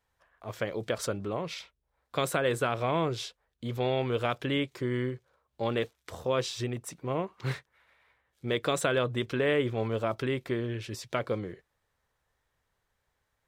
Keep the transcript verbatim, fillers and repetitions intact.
enfin aux personnes blanches. Quand ça les arrange, ils vont me rappeler qu'on est proche génétiquement. Mais quand ça leur déplaît, ils vont me rappeler que je ne suis pas comme eux.